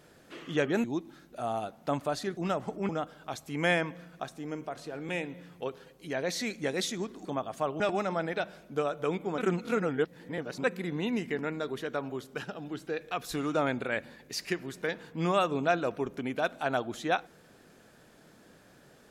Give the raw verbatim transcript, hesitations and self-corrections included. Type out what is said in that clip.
I havien tingut uh, tan fàcil una, una estimem, estimem parcialment, o, i, hagués, i hagués sigut com agafar alguna bona manera d'un comentari. És un crimini que no han negociat amb vostè, amb vostè absolutament res. És que vostè no ha donat l'oportunitat a negociar